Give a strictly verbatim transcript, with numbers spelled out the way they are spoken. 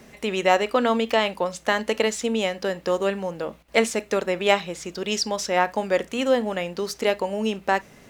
actividad económica en constante crecimiento en todo el mundo. El sector de viajes y turismo se ha convertido en una industria con un impacto